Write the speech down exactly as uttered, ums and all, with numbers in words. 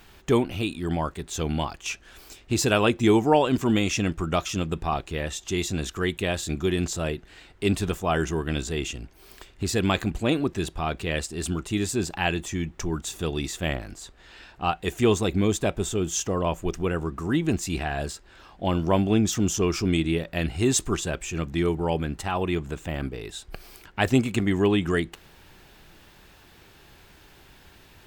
Don't hate your market so much. He said, I like the overall information and production of the podcast. Jason has great guests and good insight into the Flyers organization. He said, my complaint with this podcast is Martinez's attitude towards Phillies fans. Uh, it feels like most episodes start off with whatever grievance he has on rumblings from social media and his perception of the overall mentality of the fan base. I think it can be really great.